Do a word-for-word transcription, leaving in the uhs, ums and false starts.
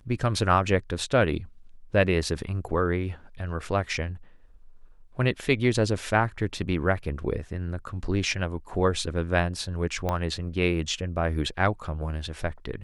becomes an object of study, that is, of inquiry and reflection, when it figures as a factor to be reckoned with in the completion of a course of events in which one is engaged and by whose outcome one is affected.